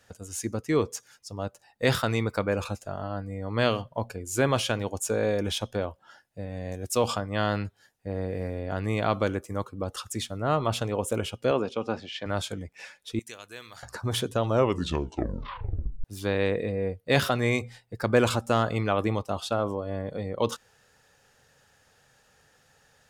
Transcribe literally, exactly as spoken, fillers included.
אז הסיבתיות, זאת אומרת, איך אני מקבל החלטה, אני אומר, אוקיי, זה מה שאני רוצה לשפר. לצורך העניין, אני אבא לתינוקת בת חצי שנה, מה שאני רוצה לשפר זה את שעות השינה שלי, שהיא תירדם כמה שיותר מהר ותישן טוב. ואיך אני אקבל החלטה אם להרדים אותה עכשיו עוד